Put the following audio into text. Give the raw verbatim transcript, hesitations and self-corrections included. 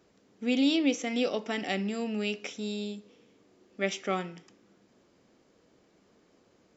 Willie recently opened a new Mui Kee restaurant